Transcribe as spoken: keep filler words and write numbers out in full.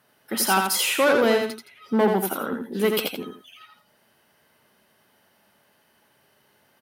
Microsoft's short-lived mobile phone, the Kitten.